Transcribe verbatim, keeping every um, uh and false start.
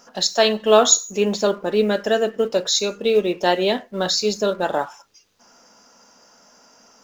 està inclòs dins del perímetre de protecció prioritària Massís del Garraf.